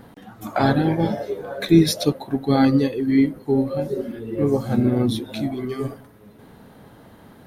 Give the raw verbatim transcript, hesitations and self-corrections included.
Araba Kristo kurwanya ibihuha n'ubuhanuzi bw'ibinyoma.